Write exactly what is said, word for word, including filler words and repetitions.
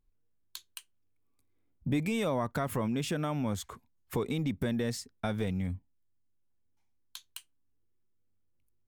Begin your waka from National Mosque for Independence Avenue.